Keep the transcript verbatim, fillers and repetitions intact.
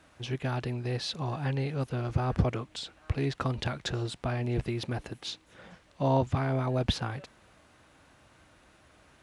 regarding this or any other of our products, please contact us by any of these methods or via our website.